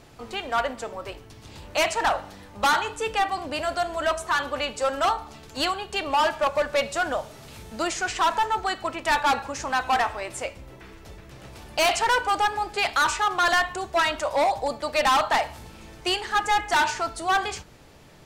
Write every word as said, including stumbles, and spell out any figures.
প্রধানমন্ত্রী নরেন্দ্র মোদী। এছাড়াও বাণিজ্যিক এবং বিনোদনমূলক স্থানগুলির জন্য ইউনিটি মল প্রকল্পের জন্য দুইশো সাতানব্বই কোটি টাকা ঘোষণা করা হয়েছে। এছাড়াও প্রধানমন্ত্রী আসাম মালা টু পয়েন্ট ও উদ্যোগের আওতায় তিন হাজার চারশো চুয়াল্লিশ